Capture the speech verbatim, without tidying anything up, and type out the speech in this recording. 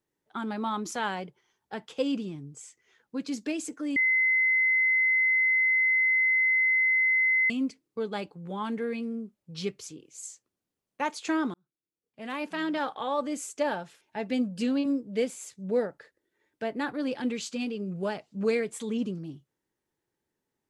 on my mom's side, Acadians, which is basically were like wandering gypsies. That's trauma. And I found out all this stuff. I've been doing this work, but not really understanding what, where it's leading me.